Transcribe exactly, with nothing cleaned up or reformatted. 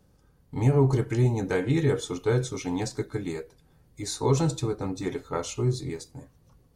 Меры укрепления доверия обсуждаются уже несколько лет, и сложности в этом деле хорошо известны.